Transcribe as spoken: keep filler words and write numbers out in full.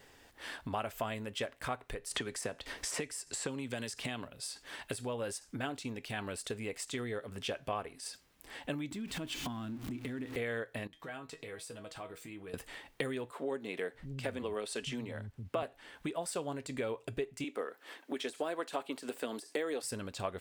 modifying the jet cockpits to accept six Sony Venice cameras, as well as mounting the cameras to the exterior of the jet bodies. And we do touch on the air-to-air and ground-to-air cinematography with aerial coordinator Kevin LaRosa Junior But we also wanted to go a bit deeper, which is why we're talking to the film's aerial cinematographer